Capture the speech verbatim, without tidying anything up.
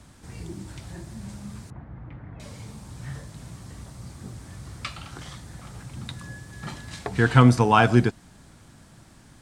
Here comes the lively